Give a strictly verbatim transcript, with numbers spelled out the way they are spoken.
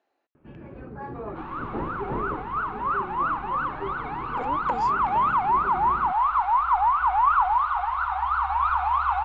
Группа земляне.